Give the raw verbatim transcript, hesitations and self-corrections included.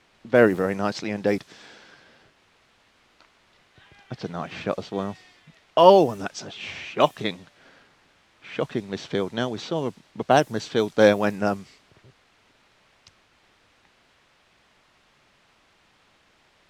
Very, very nicely indeed. That's a nice shot as well. Oh, and that's a shocking, shocking misfield. Now, we saw a, a bad misfield there when um,